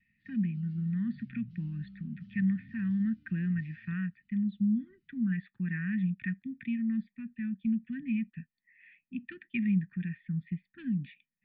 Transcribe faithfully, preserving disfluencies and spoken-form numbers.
sabemos do nosso propósito, do que a nossa alma clama de fato, temos muito mais coragem para cumprir o nosso papel aqui no planeta. E tudo que vem do coração se expande.